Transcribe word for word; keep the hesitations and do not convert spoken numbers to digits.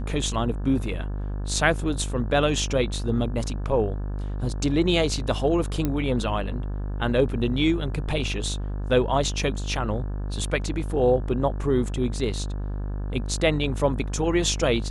coastline of Boothia, southwards from Bellot Strait to the magnetic pole, has delineated the whole of King William's Island and opened a new and capacious, though ice-choked channel, suspected before but not proved to exist, extending from Victoria Strait